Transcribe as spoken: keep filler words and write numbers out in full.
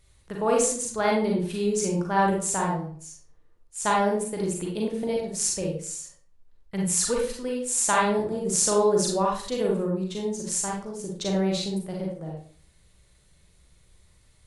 The voices blend and fuse in clouded silence, silence that is the infinite of space. And swiftly, silently, the soul is wafted over regions of cycles of generations that have lived.